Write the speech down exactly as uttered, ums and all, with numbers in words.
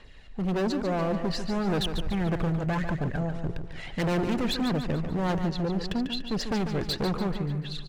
And he goes abroad, his throne is prepared upon the back of an elephant, and on either side of him ride his ministers, his favorites, and courtiers.